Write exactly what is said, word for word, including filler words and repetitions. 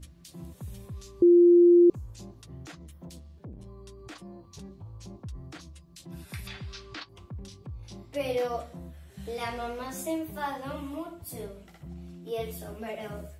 Pero la mamá se enfadó mucho y el sombrero